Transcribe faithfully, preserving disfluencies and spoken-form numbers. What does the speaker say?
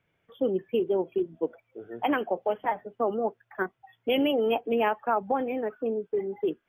to ni page on Facebook and uncle for sure so more can me me me akra born in a thing to say